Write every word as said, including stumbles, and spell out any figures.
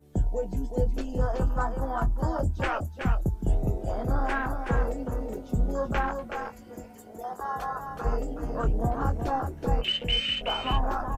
What used to be a if I'm going through a drop, drop. You can't afraid what you about. Never afraid, or you want my top.